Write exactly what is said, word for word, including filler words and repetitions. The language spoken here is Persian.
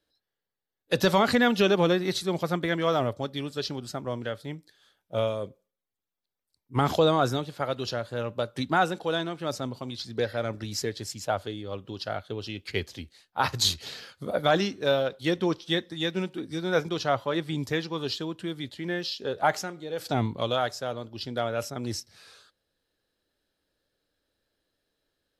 اتفاقا خیلی هم جالب، حالا یه چیزی رو می‌خواستم بگم یادم رفت. ما دیروز داشتیم با دوستم راه می‌رفتیم، من خودم از اینام که فقط دوچرخه بعد من از این کلا اینام که مثلا بخوام یه چیزی بخرم ریسرچ سی صفحه‌ای حالا دوچرخه باشه یا کتری عجی، ولی یه دو یه دونه یه دونه از این دوچرخه‌های وینتج گذاشته بود توی ویترینش، عکسم گرفتم، حالا عکس الان گوشیم دم دستم نیست.